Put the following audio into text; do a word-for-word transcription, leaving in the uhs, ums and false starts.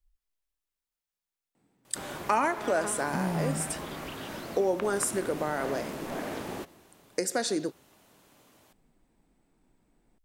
are plus sized or one Snicker bar away, especially the